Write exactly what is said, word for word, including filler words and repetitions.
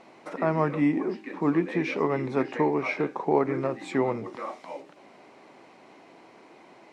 Einmal die politisch-organisatorische Koordination.